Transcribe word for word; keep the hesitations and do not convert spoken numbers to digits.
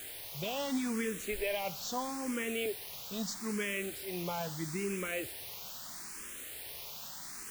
then you will see there are so many instruments in my within my